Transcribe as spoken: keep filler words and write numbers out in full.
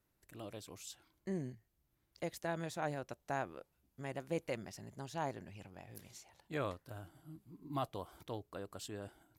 kellä on resursseja. Mm. Eikö tämä myös aiheuta tämä meidän vetemme sen, että ne on säilynyt hirveän hyvin siellä? Joo, tämä mato, toukka, joka syö